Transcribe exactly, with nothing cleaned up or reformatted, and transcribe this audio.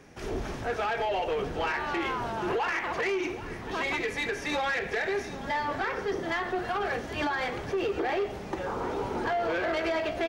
Let's eyeball those black teeth. Black teeth? So you need to see the sea lion dentist? No, black's just the natural color of sea lion's teeth, right? Oh, maybe I could take